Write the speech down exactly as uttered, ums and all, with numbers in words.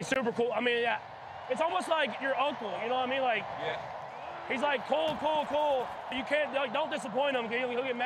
super cool. I mean, yeah, it's almost like your uncle, you know what I mean? Like, yeah. He's like, cool, cool, cool. You can't, like, don't disappoint him. He'll get mad.